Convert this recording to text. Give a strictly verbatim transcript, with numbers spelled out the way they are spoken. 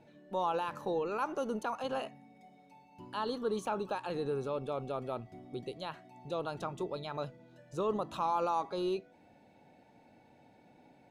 Bỏ lạc khổ lắm, tôi đứng trong ấy lại. Alice vừa đi sau đi cạn. John, John, John, John. Bình tĩnh nha. John đang trong trụ anh em ơi. John mà thò lò cái